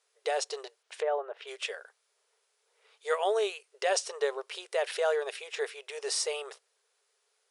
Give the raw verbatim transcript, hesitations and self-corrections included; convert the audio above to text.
destined to fail in the future. You're only destined to repeat that failure in the future if you do the same